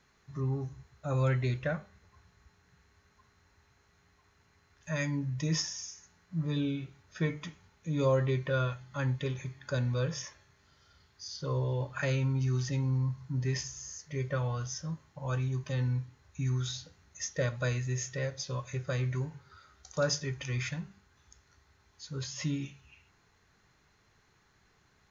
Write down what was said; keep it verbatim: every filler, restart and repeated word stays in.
prove our data, and this will fit your data until it converts. So I am using this data also, or you can use step by step. So if I do first iteration, so see